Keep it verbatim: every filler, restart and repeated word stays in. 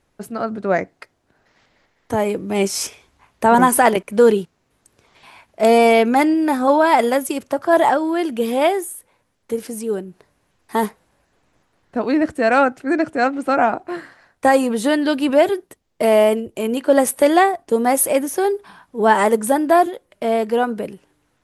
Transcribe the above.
بس نقط بتوعك. طيب ماشي. طب انا ماشي. هسألك دوري. آه من هو الذي ابتكر اول جهاز تلفزيون؟ ها. طب قولي الاختيارات، فين الاختيارات بسرعة. طيب جون لوجي بيرد، آه نيكولا ستيلا، توماس اديسون، والكسندر آه جرام بيل.